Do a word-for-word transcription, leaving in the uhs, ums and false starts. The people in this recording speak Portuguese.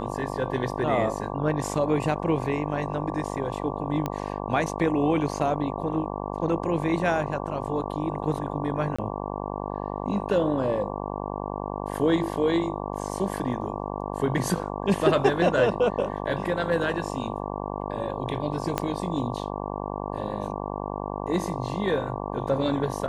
Não sei se já teve a experiência. Ah, maniçoba eu já provei, mas não me desceu. Acho que eu comi mais pelo olho, sabe? E quando, quando eu provei já, já travou aqui e não consegui comer mais não. Então, é... Foi, foi sofrido. Foi bem sofrido, falar bem a verdade. É porque, na verdade, assim... É, o que aconteceu foi o seguinte... É, esse dia, eu tava no aniversário